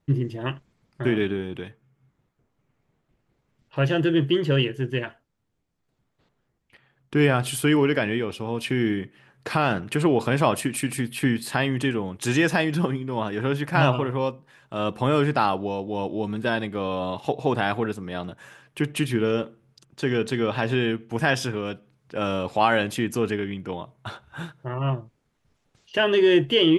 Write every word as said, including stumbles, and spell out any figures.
挺挺强。对对啊，对对对。好像这边冰球也是这样。对呀，所以我就感觉有时候去看，就是我很少去去去去参与这种直接参与这种运动啊，有时候去看，或者啊，说呃朋友去打，我我我们在那个后后台或者怎么样的，就就觉得这个这个还是不太适合呃华人去做这个运动啊。啊，像那个电影